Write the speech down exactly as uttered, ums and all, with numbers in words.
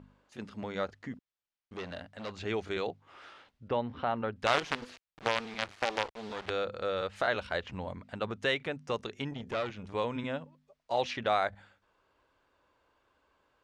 twintig miljard kuub winnen, en dat is heel veel, dan gaan er duizend woningen vallen onder de uh, veiligheidsnorm. En dat betekent dat er in die duizend woningen, als je daar